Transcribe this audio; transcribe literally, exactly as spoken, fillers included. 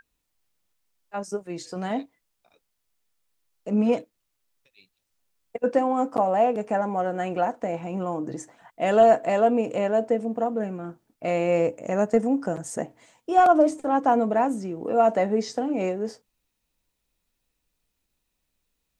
Caso do visto, né? Minha, eu tenho uma colega que ela mora na Inglaterra, em Londres. Ela, ela, me, ela teve um problema. É, ela teve um câncer. E ela veio se tratar no Brasil. Eu até vi estranheiros.